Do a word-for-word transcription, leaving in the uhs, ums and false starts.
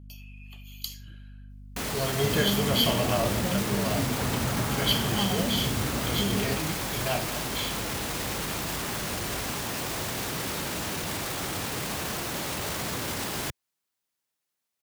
L'ermita és d'una sola nau rectangular, amb tres crugies, presbiteri i nàrtex.